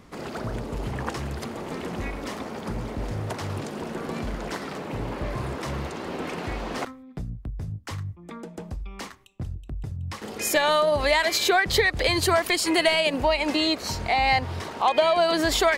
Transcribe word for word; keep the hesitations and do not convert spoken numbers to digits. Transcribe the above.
So we had a short trip inshore fishing today in Boynton Beach, and although it was a short